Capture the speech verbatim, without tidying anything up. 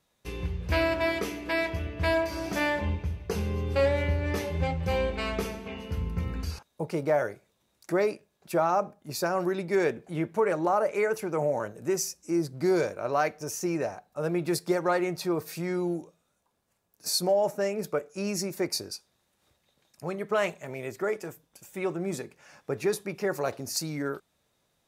Okay, Gary, great job. You sound really good. You put a lot of air through the horn. This is good. I like to see that. Let me just get right into a few small things, but easy fixes. When you're playing, I mean, it's great to, to feel the music, but just be careful. I can see your